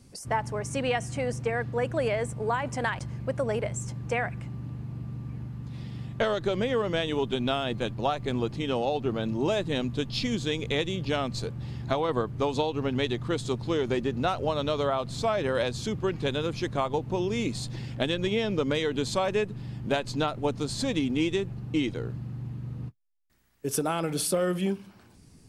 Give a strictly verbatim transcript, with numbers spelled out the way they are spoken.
That's where C B S two's Derek Blakely is live tonight with the latest. Derek. Erica, Mayor Emanuel denied that Black and Latino aldermen led him to choosing Eddie Johnson. However, those aldermen made it crystal clear they did not want another outsider as superintendent of Chicago Police. And in the end, the mayor decided that's not what the city needed either. It's an honor to serve you.